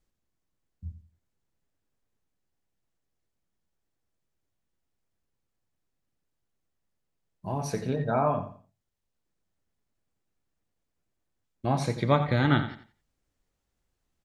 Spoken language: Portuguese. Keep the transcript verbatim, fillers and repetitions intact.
Nossa, que legal. Nossa, que bacana.